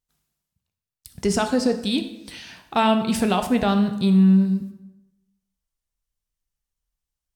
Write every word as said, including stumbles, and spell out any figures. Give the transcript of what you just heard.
Die Sache ist halt die, ähm, ich verlaufe mich dann in